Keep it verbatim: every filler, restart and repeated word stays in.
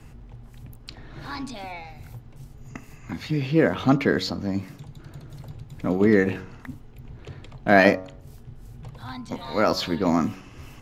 Hunter. If you hear a hunter or something, kind of weird. All right. Hunter. Where else are we going?